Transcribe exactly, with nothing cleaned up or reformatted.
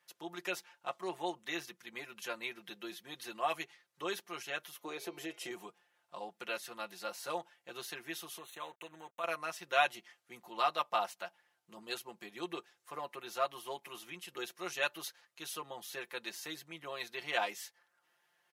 Públicas aprovou desde primeiro de janeiro de dois mil e dezenove dois projetos com esse objetivo. A operacionalização é do Serviço Social Autônomo Paraná Cidade, vinculado à pasta. No mesmo período, foram autorizados outros vinte e dois projetos que somam cerca de seis milhões de reais.